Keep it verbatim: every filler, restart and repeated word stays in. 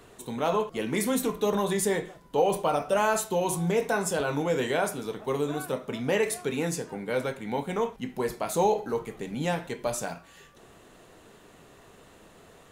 acostumbrado, y el mismo instructor nos dice: todos para atrás, todos métanse a la nube de gas. Les recuerdo, es nuestra primera experiencia con gas lacrimógeno, y pues pasó lo que tenía que pasar.